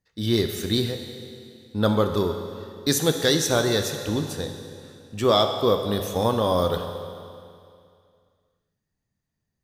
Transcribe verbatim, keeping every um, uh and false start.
ये फ्री है। नंबर दो, इसमें कई सारे ऐसे टूल्स हैं जो आपको अपने फ़ोन और